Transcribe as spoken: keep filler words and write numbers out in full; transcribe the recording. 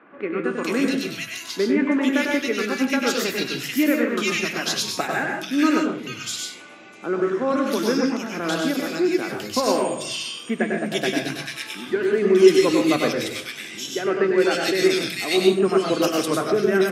Que no te atormentes. Venía a comentarte que nos ha citado el jefe. Quiere vernos esta cara. ¿Para? No lo sé. A lo mejor volvemos a bajar a la tierra. ¡Oh! Quita, quita, quita, quita. Yo estoy muy bien con mis papeles. Ya no tengo edad, creo. Hago mucho más por la corporación de Ángel